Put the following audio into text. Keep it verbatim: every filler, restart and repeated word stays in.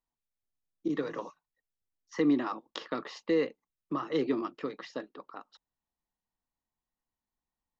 いろいろセミナーを企画して、まあ、営業マン教育したりとか、